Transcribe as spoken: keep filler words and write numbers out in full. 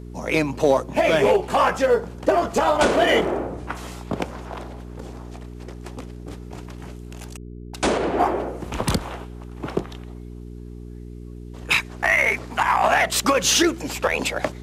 or important hey, thing. Hey, you codger! Don't tell him a thing! Hey, now that's good shooting, stranger.